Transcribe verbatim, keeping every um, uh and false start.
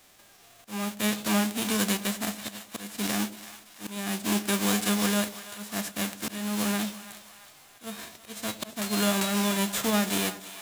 তোমাকে তোমার ভিডিও দেখে সাবস্ক্রাইব করেছিলাম, তুমি আজ মুখে বলছো বলে সাবস্ক্রাইব তুলে নেবো না। তো এইসব কথাগুলো আমার মনে ছোঁয়া দিয়ে